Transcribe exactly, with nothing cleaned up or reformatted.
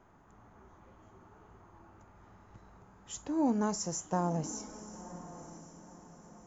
что у нас осталось